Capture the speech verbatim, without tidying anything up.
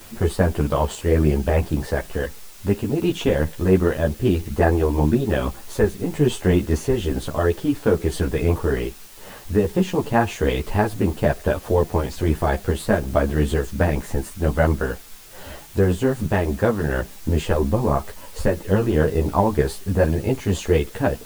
percent of the Australian banking sector. The committee chair, Labour M P Daniel Molino, says interest rate decisions are a key focus of the inquiry. The official cash rate has been kept at four point three five percent by the Reserve Bank since November. The Reserve Bank Governor, Michelle Bullock, said earlier in August that an interest rate cut